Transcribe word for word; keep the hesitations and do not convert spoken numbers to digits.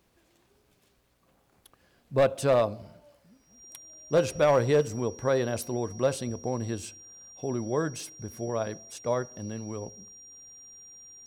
But um, let us bow our heads and we'll pray and ask the Lord's blessing upon His holy words before I start, and then we'll